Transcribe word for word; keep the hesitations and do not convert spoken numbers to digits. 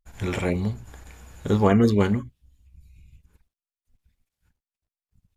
El remo. Es bueno, es bueno.